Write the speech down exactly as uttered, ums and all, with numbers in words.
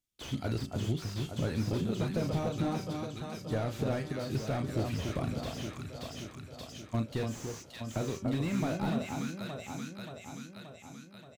alles bewusst, weil im Grunde sagt dein Partner, ja, vielleicht ist da ein Profi spannend. Und jetzt, also wir nehmen mal an,